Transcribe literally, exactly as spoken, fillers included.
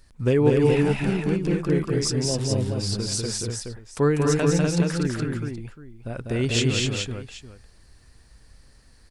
They will be happy with their great and lovely sister, for it is heaven's decree that they should.